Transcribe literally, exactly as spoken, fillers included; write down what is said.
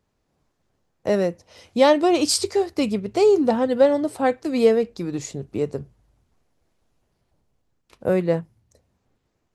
Evet. Yani böyle içli köfte gibi değil de hani ben onu farklı bir yemek gibi düşünüp yedim. Öyle.